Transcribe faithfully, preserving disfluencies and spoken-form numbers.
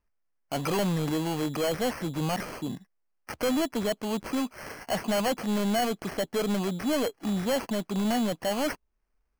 огромные лиловые глаза среди морщин. В то лето я получил основательные навыки саперного дела и ясное понимание того,